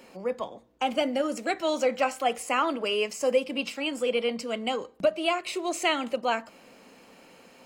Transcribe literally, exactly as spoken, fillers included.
ripple. And then those ripples are just like sound waves, so they could be translated into a note. But the actual sound the black